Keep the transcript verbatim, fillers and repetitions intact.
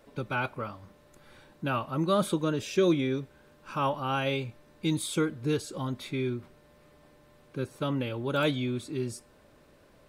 the background. Now I'm also going to show you how I insert this onto the thumbnail. What I use is